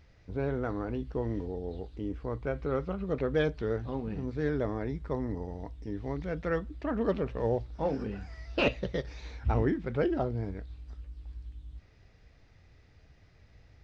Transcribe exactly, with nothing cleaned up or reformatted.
Celle Marie Congo, il faut être trois quatre bêtes. Oh oui. Celle Marie Congo, il faut être trois quatre sauts. Oh oui. Ah oui, peut-être.